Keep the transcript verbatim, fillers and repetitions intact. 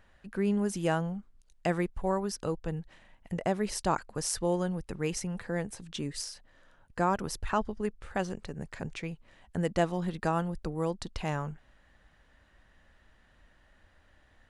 Green was young, every pore was open, and every stalk was swollen with the racing currents of juice. God was palpably present in the country, and the devil had gone with the world to town.